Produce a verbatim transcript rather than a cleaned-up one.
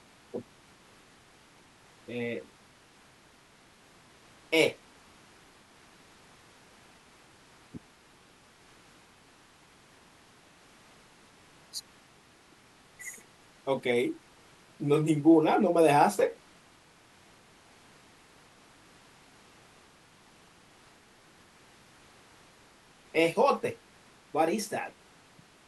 Eh, E. Ok. No, ninguna, no me dejaste. Ejote. What is that?